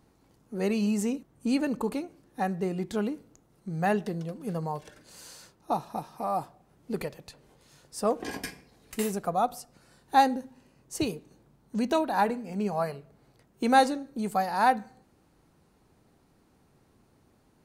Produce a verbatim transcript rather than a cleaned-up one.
Very easy, even cooking, and they literally melt in, your, in the mouth. Ha ha ha, look at it. So, here is the kebabs, and see, without adding any oil, imagine if I add